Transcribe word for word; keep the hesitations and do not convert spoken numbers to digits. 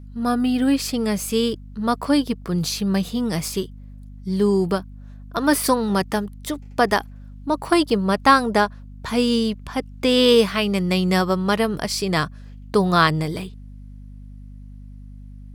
ꯃꯃꯤꯔꯣꯏꯁꯤꯡ ꯑꯁꯤ ꯃꯈꯣꯏꯒꯤ ꯄꯨꯟꯁꯤ ꯃꯍꯤꯡ ꯑꯁꯤ ꯂꯨꯕ ꯑꯃꯁꯨꯡ ꯃꯇꯝ ꯆꯨꯞꯄꯗ ꯃꯈꯣꯏꯒꯤ ꯃꯇꯥꯡꯗ ꯐꯩ ꯐꯠꯇꯦ ꯍꯥꯏꯅ ꯅꯩꯅꯕ ꯃꯔꯝ ꯑꯁꯤꯅ ꯇꯣꯉꯥꯟꯅ ꯂꯩ꯫